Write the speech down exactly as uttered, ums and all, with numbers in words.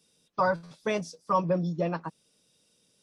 to our friends from the media na